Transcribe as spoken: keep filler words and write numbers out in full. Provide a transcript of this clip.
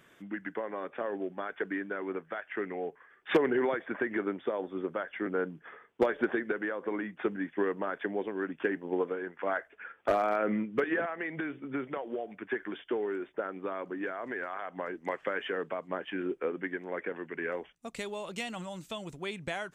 we'd be putting on a terrible match. I'd be in there with a veteran or someone who likes to think of themselves as a veteran and likes to think they'll be able to lead somebody through a match and wasn't really capable of it, in fact. Um, but yeah, I mean, there's there's not one particular story that stands out. But yeah, I mean, I had my, my fair share of bad matches at the beginning like everybody else. Okay, well, again, I'm on the phone with Wade Barrett,